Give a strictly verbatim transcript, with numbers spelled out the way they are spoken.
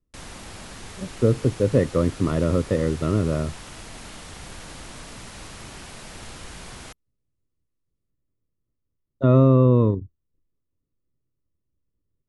It's so specific going from Idaho to Arizona, though. Oh,